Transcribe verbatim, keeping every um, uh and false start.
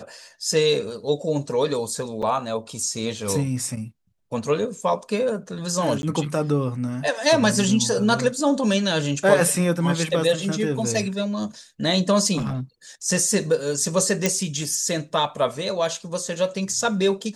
Você, o controle ou o celular, né? O que seja. O Sim, sim. controle eu falo porque a televisão, a É, no gente. computador, né? É, é, mas a Também no gente, na computador. televisão também, né? A gente É, pode ver sim, eu também Smart vejo T V, a bastante na gente consegue T V. ver uma, né? Então, assim, Aham. se, se, se você decidir sentar para ver, eu acho que você já tem que saber o que